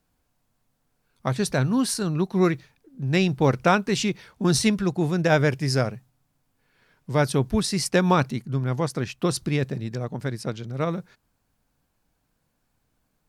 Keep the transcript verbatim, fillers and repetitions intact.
Acestea nu sunt lucruri neimportante și un simplu cuvânt de avertizare. V-ați opus sistematic, dumneavoastră și toți prietenii de la Conferința Generală,